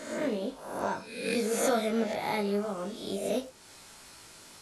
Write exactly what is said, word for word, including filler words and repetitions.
Funny. Well, because we saw him with it earlier on, easy.